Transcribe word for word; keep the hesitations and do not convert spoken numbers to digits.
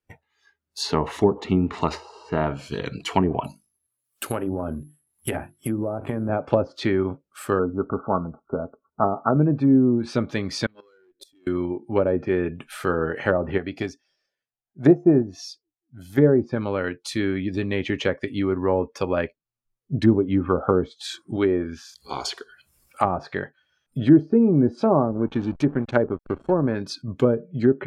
So fourteen plus seven, twenty-one. twenty-one. Yeah, you lock in that plus two for your performance check. Uh, I'm going to do something similar to what I did for Harold here, because this is very similar to the nature check that you would roll to like do what you've rehearsed with Oscar. Oscar. You're singing this song, which is a different type of performance, but you're